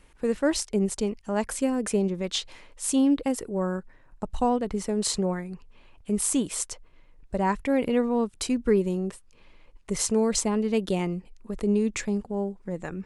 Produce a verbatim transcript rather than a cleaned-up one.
For the first instant, Alexei Alexandrovitch seemed, as it were, appalled at his own snoring, and ceased, but after an interval of two breathings, the snore sounded again with a new tranquil rhythm.